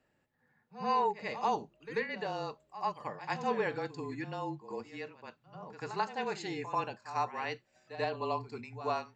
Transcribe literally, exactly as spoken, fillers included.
Okay. Oh, literally the occur. I thought we were going to, you know, go here, but no. Because last time we actually found a cub, right? That belonged to Ningguang.